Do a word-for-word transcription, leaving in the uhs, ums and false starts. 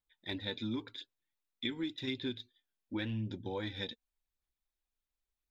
and had looked irritated when the boy had